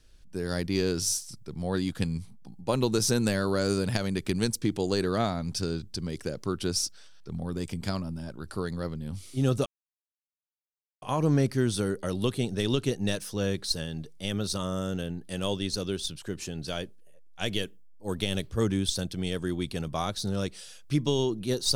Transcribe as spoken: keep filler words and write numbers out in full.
Their idea is the more you can bundle this in there rather than having to convince people later on to, to make that purchase, the more they can count on that recurring revenue. You know, the automakers are, are looking, they look at Netflix and Amazon and, and all these other subscriptions. I, I get organic produce sent to me every week in a box, and they're like, people get